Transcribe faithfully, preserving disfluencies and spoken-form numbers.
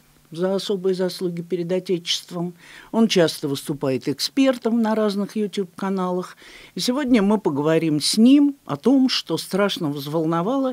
за особые заслуги перед Отечеством. Он часто выступает экспертом на разных ютуб-каналах. И сегодня мы поговорим с ним о том, что страшно взволновало